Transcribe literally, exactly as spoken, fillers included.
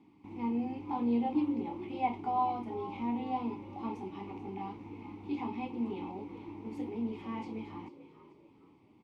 งั้นตอนนี้เรื่องที่คุณเหมียวเครียดก็จะมีแค่เรื่องความสัมพันธ์กับคนรักที่ทำให้คุณเหมียวรู้สึกไม่มีค่าใช่ไหมคะ